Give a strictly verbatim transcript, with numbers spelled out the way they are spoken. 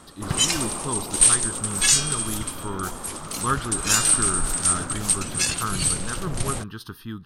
is really close. The Tigers maintain the lead for largely after uh, Greenberg's return, but never more than just a few